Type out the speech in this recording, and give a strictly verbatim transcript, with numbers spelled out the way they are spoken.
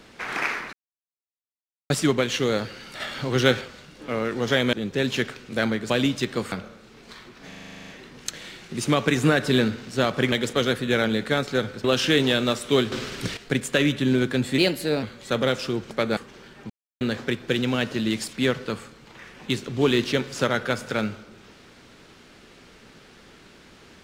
Спасибо большое, уважаемый Тельчик, дамы и господа, политиков. Весьма признателен за приглашение госпожа федеральный канцлер, приглашение на столь представительную конференцию, собравшую военных предпринимателей, экспертов из более чем сорока стран.